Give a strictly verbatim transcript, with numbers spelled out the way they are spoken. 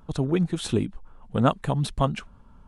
Not a wink of sleep when up comes Punch